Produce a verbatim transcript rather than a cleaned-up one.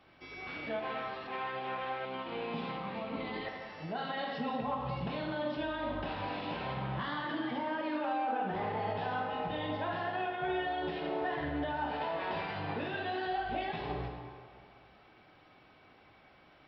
I met you once in the joint. I could tell you were a man of attention, a real defender. Good looking.